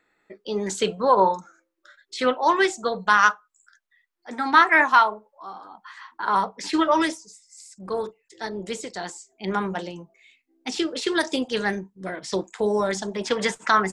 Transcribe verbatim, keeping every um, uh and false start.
in Cebu, she will always go back, no matter how, uh, uh, she will always go and visit us in Mambaling. And she, she will not think even we're so poor or something. She will just come and